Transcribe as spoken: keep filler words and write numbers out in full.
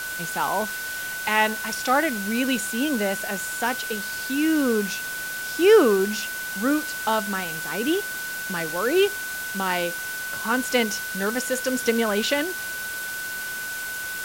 myself. And I started really seeing this as such a huge, huge root of my anxiety, my worry, my constant nervous system stimulation.